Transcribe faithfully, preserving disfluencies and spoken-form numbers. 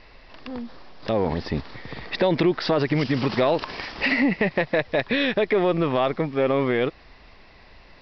Hum. Tá bom, assim. Isto é um truque que se faz aqui muito em Portugal. Acabou de nevar, como puderam ver.